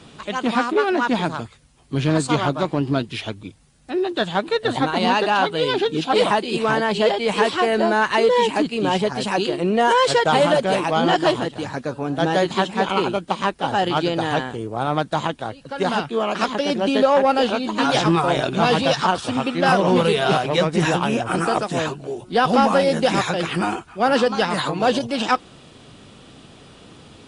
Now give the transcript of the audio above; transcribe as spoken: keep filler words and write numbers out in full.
انت حقي ولا انت حقك؟ مش انا ادي حقك وانت ما اديش حقي. انا اديت حقي اديت حقك. اسمع يا قاضي، ادي حقي وانا شدي حقي، ما عيتش حقي ما شدتش حقي. انا ما شدت حقي وانا كيف ادي حقك وانت ما اديش حقي؟ انا اديت حقك خرجنا وانا ما ادي حقك. ادي حقي وانا حقي ادي له وانا جيت ادي حقه. ما جي اقسم بالله يا جدي حقي انا ادي حقه. يا قاضي ادي حقي وانا شدي حقه ما شديش حق.